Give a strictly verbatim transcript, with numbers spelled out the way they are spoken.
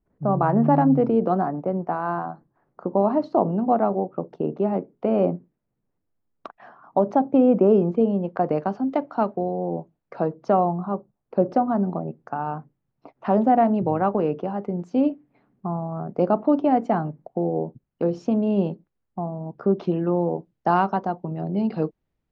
그래서 많은 음, 사람들이 넌 안 된다. 그거 할 수 없는 거라고 그렇게 얘기할 때 어차피 내 인생이니까 내가 선택하고 결정하고 결정하는 거니까 다른 사람이 뭐라고 얘기하든지 어, 내가 포기하지 않고 열심히 어, 그 길로 나아가다 보면은 결국